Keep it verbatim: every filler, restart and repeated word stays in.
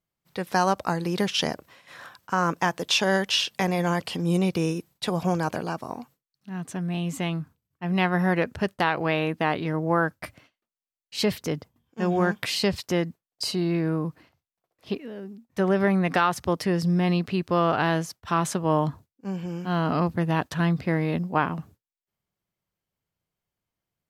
develop our leadership um, at the church and in our community to a whole nother level. That's amazing. I've never heard it put that way, that your work shifted. The mm-hmm. work shifted to he, delivering the gospel to as many people as possible mm-hmm. uh, over that time period. Wow.